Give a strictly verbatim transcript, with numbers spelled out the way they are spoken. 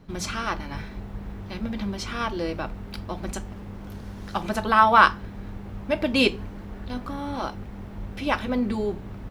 ธรรมชาติอะนะอยากให้มันเป็นธรรมชาติเลยแบบออกมาจากออกมาจากเราอะไม่ประดิษฐ์แล้วก็พี่อยากให้มันดู